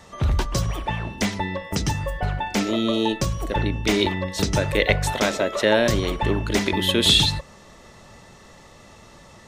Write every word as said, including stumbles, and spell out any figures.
Ini keripik sebagai ekstra saja, yaitu keripik usus.